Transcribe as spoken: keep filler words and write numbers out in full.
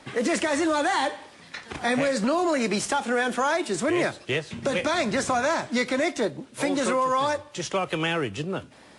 It just goes in like that. And okay. Whereas normally you'd be stuffing around for ages, wouldn't yes, you? Yes. But bang, just like that. You're connected. Fingers all are all right. Just like a marriage, isn't it?